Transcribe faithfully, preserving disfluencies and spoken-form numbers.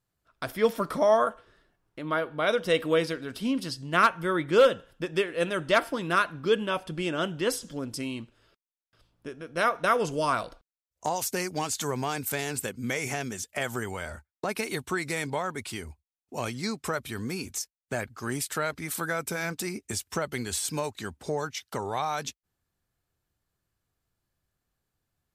I feel for Carr. And my, my other takeaways are their team's just not very good. They're, and they're definitely not good enough to be an undisciplined team. That, that, that was wild. Allstate wants to remind fans that mayhem is everywhere. Like at your pregame barbecue. While you prep your meats, that grease trap you forgot to empty is prepping to smoke your porch, garage,